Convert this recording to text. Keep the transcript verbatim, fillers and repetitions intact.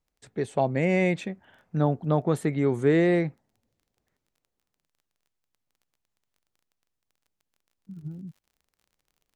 pessoalmente, não, não conseguiu ver. Uhum.